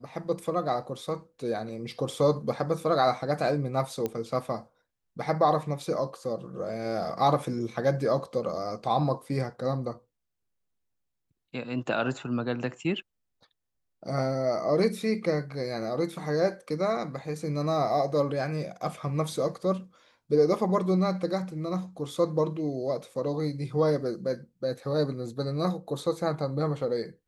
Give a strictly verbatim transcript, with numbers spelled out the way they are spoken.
بحب اتفرج على كورسات، يعني مش كورسات، بحب اتفرج على حاجات علم نفس وفلسفة. بحب اعرف نفسي اكتر، آه، اعرف الحاجات دي اكتر، آه، اتعمق فيها الكلام ده. يعني انت قريت في المجال ده كتير؟ آه، قريت فيه ك... ك- يعني قريت في حاجات كده بحيث ان انا اقدر يعني افهم نفسي اكتر. بالاضافة برضو ان انا اتجهت ان انا اخد كورسات برضو وقت فراغي، دي هواية، ب- بقت بقت هواية بالنسبة لي ان انا اخد كورسات يعني تنمية بشرية.